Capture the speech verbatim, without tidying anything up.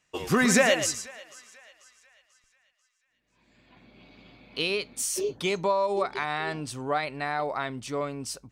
presents. It's Gibbo, and right now I'm joined